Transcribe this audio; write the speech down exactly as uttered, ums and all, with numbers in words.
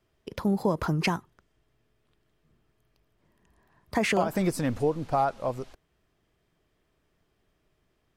通货膨胀。他说